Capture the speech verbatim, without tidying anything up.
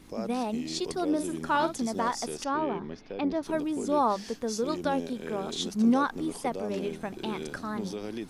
Then she told Missus Carlton about Estralla and of her resolve that the little darky girl should not be separated from Aunt Connie.